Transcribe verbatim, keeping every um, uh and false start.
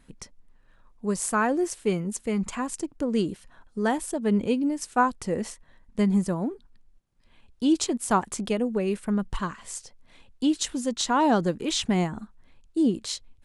Was Silas Finn's fantastic belief less of an ignis fatuus than his own? Each had sought to get away from a past. Each was a child of Ishmael. Each,